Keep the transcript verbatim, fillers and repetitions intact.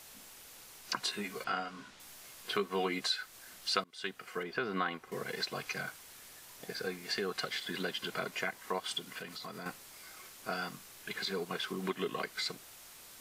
to um, to avoid some super freeze. There's a name for it. It's like a, it's a you see it'll touch these legends about Jack Frost and things like that, um, because it almost would look like some